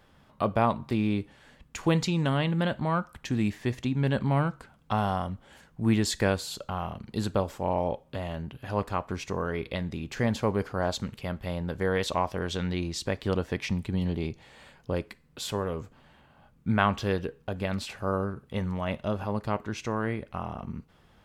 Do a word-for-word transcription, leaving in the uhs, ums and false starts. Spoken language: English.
About the twenty-nine minute mark to the fifty minute mark, um, we discuss um, Isabel Fall and Helicopter Story and the transphobic harassment campaign that various authors in the speculative fiction community, like, sort of mounted against her in light of Helicopter Story. Um,